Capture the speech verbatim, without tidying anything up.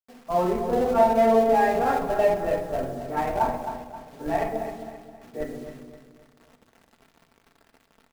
और इसको जो करने वो क्या आएगा, ब्लड वेसल, क्या आएगा, ब्लड वेसल।